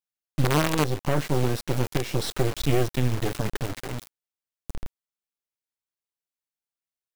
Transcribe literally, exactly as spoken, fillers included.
Below is a partial list of official scripts used in different countries.